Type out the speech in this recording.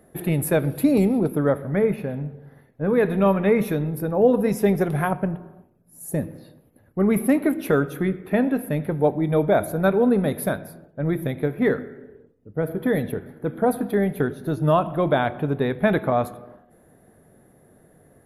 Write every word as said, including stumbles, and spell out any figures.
fifteen seventeen with the Reformation, and then we had denominations and all of these things that have happened since. When we think of church, we tend to think of what we know best, and that only makes sense. And we think of here, the Presbyterian Church. The Presbyterian Church does not go back to the day of Pentecost.